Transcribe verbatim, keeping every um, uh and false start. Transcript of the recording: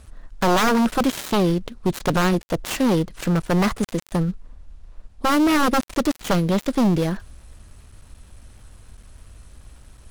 allowing for the shade which divides the trade from a fanaticism, while now was to the strangers of India.